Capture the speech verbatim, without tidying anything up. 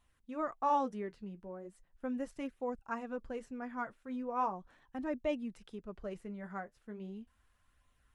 You are all dear to me, boys. From this day forth I have a place in my heart for you all, and I beg you to keep a place in your hearts for me."